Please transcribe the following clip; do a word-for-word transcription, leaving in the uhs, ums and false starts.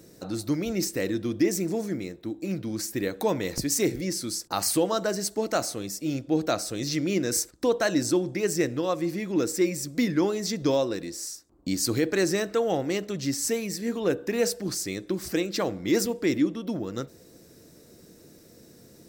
do Ministério do Desenvolvimento, Indústria, Comércio e Serviços, a soma das exportações e importações de Minas totalizou dezenove vírgula seis bilhões de dólares. Isso representa um aumento de seis vírgula três por cento frente ao mesmo período do ano anterior.